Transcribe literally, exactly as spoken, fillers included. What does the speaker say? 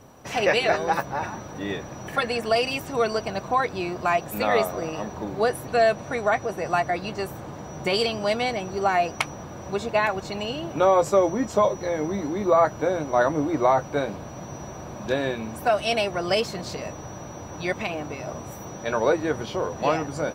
pay bills. Yeah. For these ladies who are looking to court you, like seriously, nah, I'm cool. What's the prerequisite? Like, are you just dating women and you like, what you got, what you need? No, so we talk and we, we locked in. Like, I mean, we locked in. Then. So in a relationship, you're paying bills. In a relationship, for sure, one hundred percent.